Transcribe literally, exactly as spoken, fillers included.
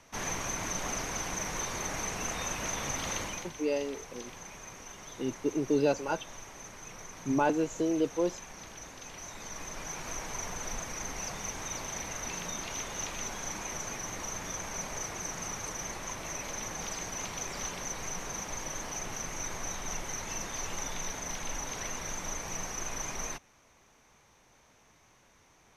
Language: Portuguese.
É, é entusiasmático, mas assim depois